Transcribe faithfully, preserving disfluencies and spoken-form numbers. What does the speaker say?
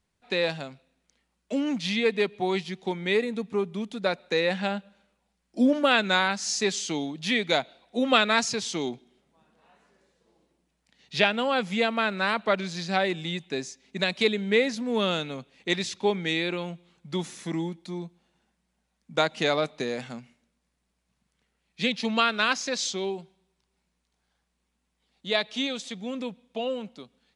terra. Um dia depois de comerem do produto da terra, o maná cessou. Diga, o maná cessou. Já não havia maná para os israelitas, e naquele mesmo ano eles comeram do fruto daquela terra. Gente, o maná cessou. E aqui o segundo ponto